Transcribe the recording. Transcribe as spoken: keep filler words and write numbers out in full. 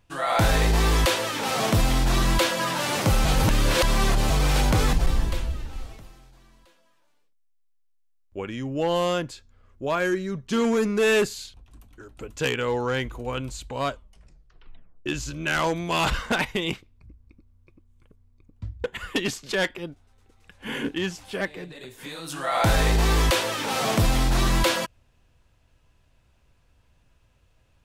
What do you want? Why are you doing this? Your potato rank one spot is now mine. He's checking. He's checking. That it feels right.